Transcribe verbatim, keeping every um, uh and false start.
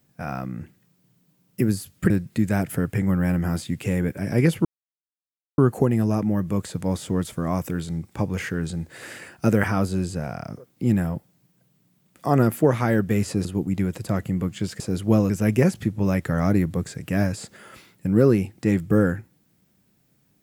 um, it was pretty to do that for Penguin Random House U K, but I, I guess we're recording a lot more books of all sorts for authors and publishers and other houses, uh, you know, on a for hire basis, what we do with the Talking Book, just as well as I guess people like our audiobooks, I guess. And really, Dave Burr,